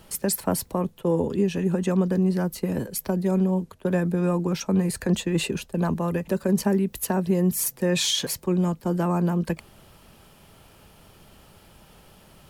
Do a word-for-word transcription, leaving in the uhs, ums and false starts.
Ministerstwa Sportu, jeżeli chodzi o modernizację stadionu, które były ogłoszone i skończyły się już te nabory do końca lipca, więc też wspólnota dała nam takie